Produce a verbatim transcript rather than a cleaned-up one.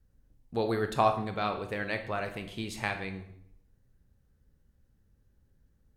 what we were talking about with Aaron Ekblad, I think he's having